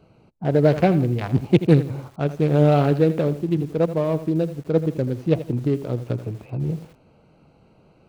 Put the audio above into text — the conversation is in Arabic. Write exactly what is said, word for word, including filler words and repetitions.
انا بكمل يعني. عشان انت قلت لي بتربى، اه في ناس بتربي تماسيح في البيت اصلا يعني.